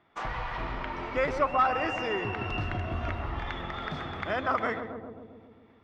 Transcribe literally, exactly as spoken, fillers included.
Και ισοφαρίσει. Ένα με...